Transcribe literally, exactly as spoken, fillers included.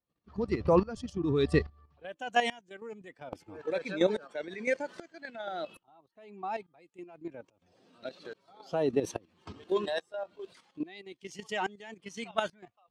খোঁজে তল্লাশি শুরু হয়েছে। रहता था यहाँ, जरूर हम देखा उसको। थोड़ा की नियमित फैमिली नहीं था तो करने ना। हाँ, उसका एक माँ एक भाई तीन आदमी रहता था। अच्छा, शायद है शायद। कौन ऐसा कुछ नहीं नहीं किसी से अनजान किसी के पास में